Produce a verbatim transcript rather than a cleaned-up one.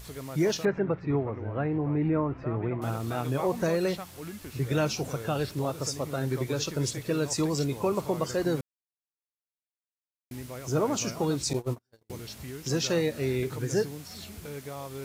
יש קטן בציור הזה, ראינו מיליון ציורים מהמאות האלה, בגלל שהוא חקר את תנועת השפתיים, ובגלל שאתה מסתכל על הציור הזה מכל מקום בחדר, זה לא משהו שקוראים ציורים. זה ש...